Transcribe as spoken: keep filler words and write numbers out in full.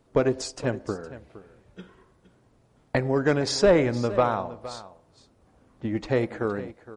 but it's temporary. And we're going to say in the vows, do you take her in?